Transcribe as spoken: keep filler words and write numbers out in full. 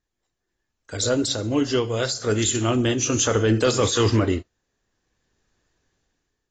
Casant-se molt joves, tradicionalment són serventes dels seus marits.